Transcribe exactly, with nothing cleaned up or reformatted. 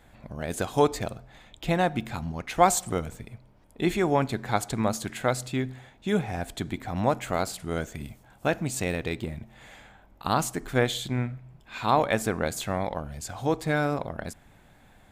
Or as a hotel, can I become more trustworthy? If you want your customers to trust you, you have to become more trustworthy. Let me say that again. Ask the question, how as a restaurant or as a hotel or as